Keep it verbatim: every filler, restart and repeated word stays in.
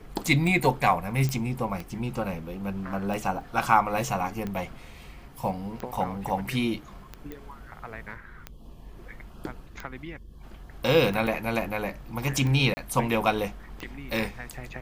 จิมมี่ตัวเก่านะไม่ใช่จิมมี่ตัวใหม่จิมมี่ตัวไหนมันมันไร้สาระราคามันไร้สาระเกินไปของของของพี่เรียกว่าอะไรนะคาริเบียนเออนั่นแหละนั่นแหละนั่นแหละมันก็จิมมี่แหละทรงเดียวกันเลยเออใช่ใช่ใช่